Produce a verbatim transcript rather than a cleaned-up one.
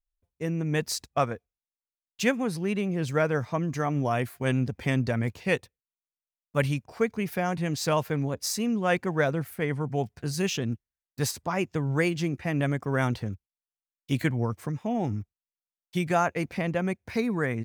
in the midst of it. Jim was leading his rather humdrum life when the pandemic hit, but he quickly found himself in what seemed like a rather favorable position despite the raging pandemic around him. He could work from home. He got a pandemic pay raise